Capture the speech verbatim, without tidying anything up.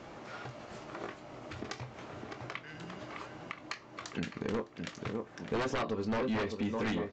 There we go. There we go. This laptop is not U S B three.